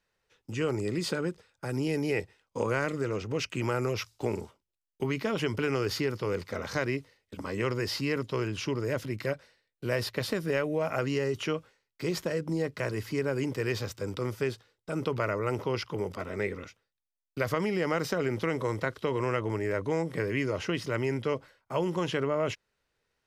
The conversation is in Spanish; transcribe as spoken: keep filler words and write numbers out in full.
John y Elizabeth a Nie Nie, hogar de los bosquimanos Kung. Ubicados en pleno desierto del Kalahari, el mayor desierto del sur de África, la escasez de agua había hecho que esta etnia careciera de interés hasta entonces tanto para blancos como para negros. La familia Marshall entró en contacto con una comunidad Kung que, debido a su aislamiento, aún conservaba